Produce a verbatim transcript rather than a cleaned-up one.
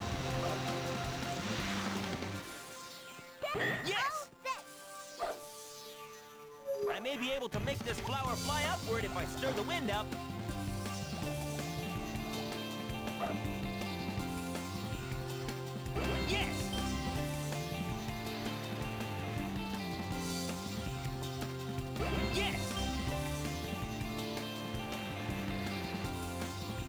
Yes! I may be able to make this flower fly upward if I stir the wind up. Yes! Yes!